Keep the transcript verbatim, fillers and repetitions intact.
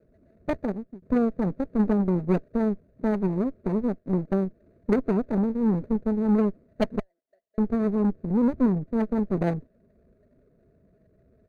Tất cả các thơ sản xuất kinh doanh đều vượt cao so với kế hoạch đầu tư. Lũy kế cả năm hai nghìn không trăm hai mươi, tập đoàn đạt doanh thu hơn chín mươi mốt nghìn hai trăm tỷ đồng.